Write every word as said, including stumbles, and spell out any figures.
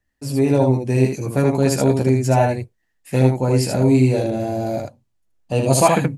حاسس بيه لو متضايق، فاهم كويس أوي طريقة زعلي، فاهم كويس أوي أنا هيبقى صاحب